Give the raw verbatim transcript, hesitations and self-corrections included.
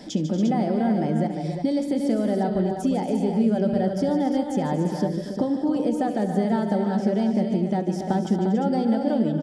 cinquemila euro al mese. Nelle stesse ore la polizia eseguiva l'operazione Reziarius, con cui è stata azzerata una fiorente attività di spaccio di droga in provincia